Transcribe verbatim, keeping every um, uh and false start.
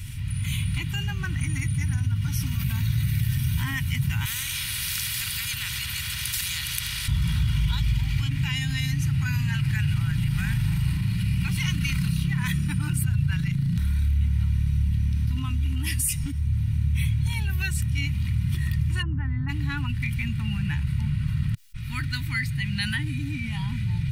Ito naman ay literal na basura. At ito ay kargahin natin dito. Ayan. At open tayo ngayon sa pangangalkal. O, oh, diba? Kasi andito siya. Sandali. Ito. Tumamping na siya. Hello, basket. Sandali lang ha. Magkikinto muna ako. For the first time na nahihiya ako.